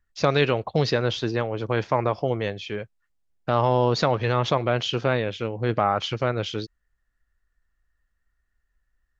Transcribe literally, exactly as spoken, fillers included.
像那种空闲的时间，我就会放到后面去。然后像我平常上班吃饭也是，我会把吃饭的时